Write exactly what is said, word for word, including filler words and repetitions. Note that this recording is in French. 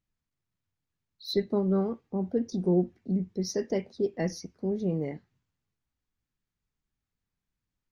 Cependant, en petits groupes, il peut s'attaquer à ses congénères.